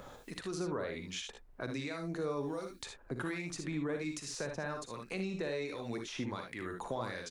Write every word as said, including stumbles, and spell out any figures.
It was arranged, and the young girl wrote, agreeing to be ready to set out on any day on which she might be required.